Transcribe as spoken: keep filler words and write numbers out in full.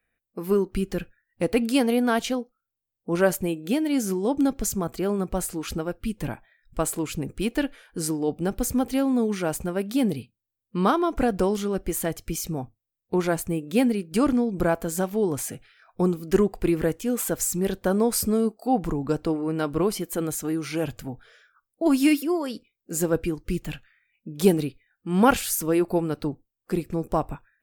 — выл Питер. «Это Генри начал». Ужасный Генри злобно посмотрел на послушного Питера. Послушный Питер злобно посмотрел на ужасного Генри. Мама продолжила писать письмо. Ужасный Генри дернул брата за волосы. Он вдруг превратился в смертоносную кобру, готовую наброситься на свою жертву. «Ой-ой-ой!» – завопил Питер. «Генри, марш в свою комнату!» – крикнул папа.